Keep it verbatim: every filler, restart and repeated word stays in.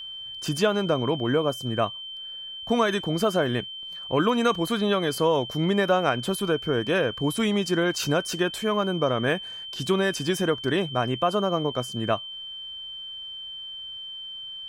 지지하는 당으로 몰려갔습니다. 콩 아이디 공사사일 님, 언론이나 보수 진영에서 국민의당 안철수 대표에게 보수 이미지를 지나치게 투영하는 바람에 기존의 지지 세력들이 많이 빠져나간 것 같습니다.